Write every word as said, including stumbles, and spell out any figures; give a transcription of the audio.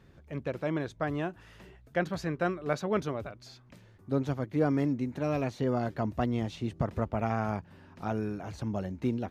Entertainment Espanya, que ens presenten les següents novetats. Doncs efectivament, dintre de la seva campanya així per preparar el, el Sant Valentín, la